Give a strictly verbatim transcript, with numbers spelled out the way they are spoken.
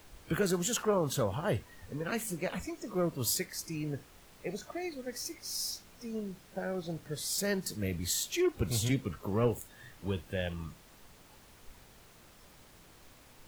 because it was just growing so high. I mean, I forget. I think the growth was sixteen. It was crazy. It was like sixteen thousand percent, maybe. Stupid, mm-hmm. stupid growth with um,